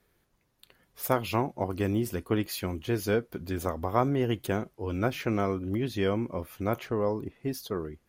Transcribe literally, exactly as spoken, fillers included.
Sargent organise la collection Jessup des arbres américains au National Museum of Natural History.